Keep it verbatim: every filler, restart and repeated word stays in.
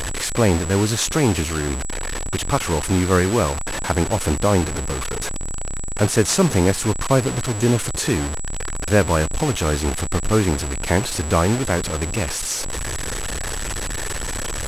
explained that there was a stranger's room, which Pateroff knew very well, having often dined at the Beaufort, and said something as to a private little dinner for two, thereby apologizing for proposing to the Count to dine without other guests.